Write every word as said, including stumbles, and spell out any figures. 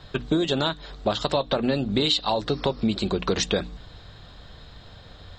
өтпөө жана башка талаптар менен беш алты топ митинг өткөрүштү.